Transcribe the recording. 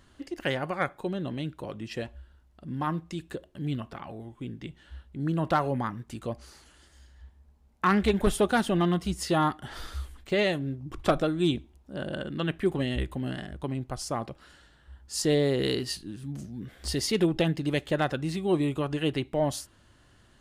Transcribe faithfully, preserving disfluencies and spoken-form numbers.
ventitré avrà come nome in codice Mantic Minotauro, quindi il Minotauro mantico. Anche in questo caso una notizia che è buttata lì, eh, non è più come, come, come in passato. Se, se siete utenti di vecchia data, di sicuro vi ricorderete i post